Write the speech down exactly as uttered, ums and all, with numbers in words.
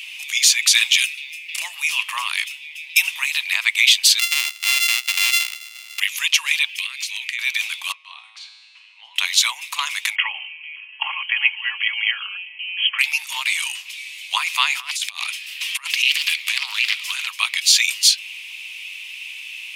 V six engine, four-wheel drive, integrated navigation system, refrigerated box located in the glove box, multi-zone climate control, auto-dimming rear-view mirror, streaming audio, Wi-Fi hotspot, front heated and ventilated leather bucket seats.